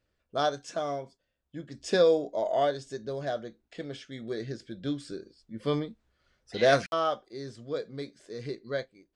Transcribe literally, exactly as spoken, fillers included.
A lot of times you could tell an artist that don't have the chemistry with his producers. You feel me? So that job is what makes a hit record.